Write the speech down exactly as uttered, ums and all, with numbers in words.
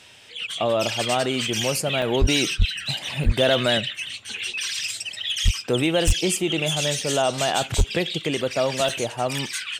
और हमारी जो मौसम है वो भी गर्म है। तो व्यूअर्स, इस वीडियो में हम इंशाल्लाह मैं आपको प्रैक्टिकली बताऊंगा कि हम